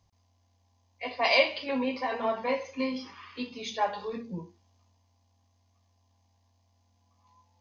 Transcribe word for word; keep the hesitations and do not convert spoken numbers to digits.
Etwa elf Kilometer nordwestlich liegt die Stadt Rüthen.